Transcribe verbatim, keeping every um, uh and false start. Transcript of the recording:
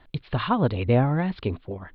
It's the holiday they are asking for.